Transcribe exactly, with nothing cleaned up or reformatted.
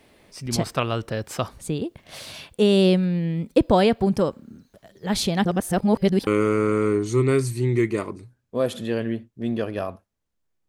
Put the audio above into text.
Si dimostra cioè, all'altezza. Sì. E, e poi appunto la scena... Euh, Jonas Vingegaard. Ouais, je te dirais lui, Vingegaard.